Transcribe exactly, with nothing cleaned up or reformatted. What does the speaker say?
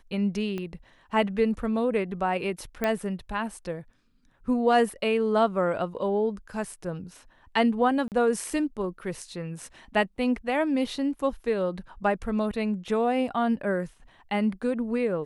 indeed, had been promoted by its present pastor, who was a lover of old customs, and one of those simple Christians that think their mission fulfilled by promoting joy on earth and goodwill